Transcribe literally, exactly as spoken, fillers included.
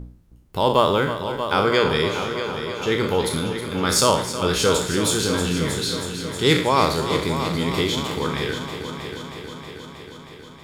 Paul Butler, Abigail Bache, Jacob Boltzmann, and myself are the show's producers and engineers. Gabe Waz, our booking and communications coordinator.